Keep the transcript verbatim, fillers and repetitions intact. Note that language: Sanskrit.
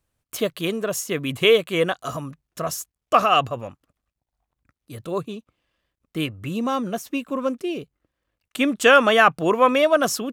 स्वास्थ्यकेन्द्रस्य विधेयकेन अहं त्रस्तः अभवम्, यतो हि ते बीमां न स्वीकुर्वन्ति, किं च मया पूर्वमेव न सूचितम्।